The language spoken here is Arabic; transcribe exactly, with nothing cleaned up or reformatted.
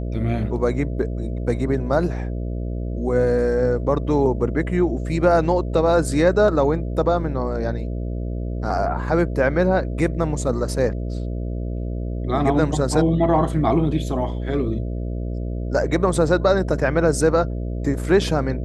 تمام. وبجيب بجيب الملح وبرضو باربيكيو. وفي بقى نقطة بقى زيادة، لو انت بقى من يعني حابب تعملها جبنة مثلثات. لا انا اول جبنة مره مثلثات اول مره اعرف المعلومه دي بصراحه، حلوه دي. لا، جبنة مثلثات بقى انت هتعملها ازاي بقى؟ تفرشها من